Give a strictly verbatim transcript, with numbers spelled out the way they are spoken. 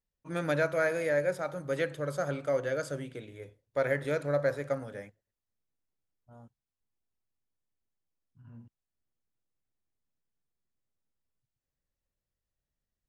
में मजा तो आएगा ही आएगा, साथ में बजट थोड़ा सा हल्का हो जाएगा सभी के लिए। पर हेड जो है थोड़ा पैसे कम हो जाएंगे। हाँ। हम्म।